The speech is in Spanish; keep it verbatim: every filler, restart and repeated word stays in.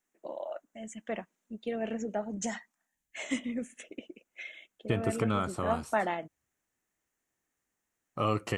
oh, me desespera y quiero ver resultados ya. Sí, quiero ver Sientes que los no das resultados abasto. para... Ok,